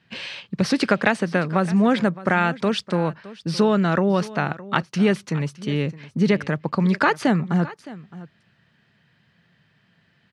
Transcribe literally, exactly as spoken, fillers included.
И, по сути, как раз это, возможно, про то, что зона роста ответственности директора по коммуникациям, она